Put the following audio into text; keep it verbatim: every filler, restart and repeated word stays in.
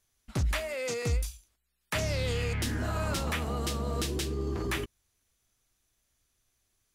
Hey, hey, love.